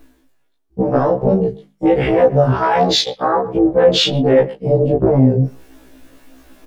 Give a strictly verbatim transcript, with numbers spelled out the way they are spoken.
when I opened it, it had the highest octave ratio deck in Japan.